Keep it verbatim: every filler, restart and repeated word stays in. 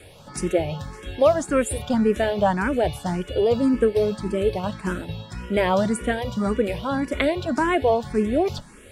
today. More resources can be found on our website, living the word today dot com. Now it is time to open your heart and your Bible for your